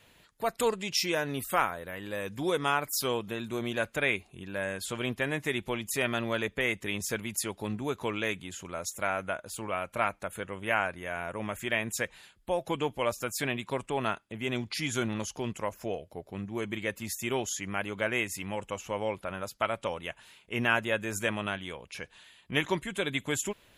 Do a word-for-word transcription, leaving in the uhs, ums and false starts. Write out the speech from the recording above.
quattordici anni fa, era il due marzo del duemilatré, il sovrintendente di polizia Emanuele Petri, in servizio con due colleghi sulla strada, sulla tratta ferroviaria Roma-Firenze, poco dopo la stazione di Cortona viene ucciso in uno scontro a fuoco con due brigatisti rossi, Mario Galesi, morto a sua volta nella sparatoria, e Nadia Desdemona Lioce. Nel computer di quest'ultimo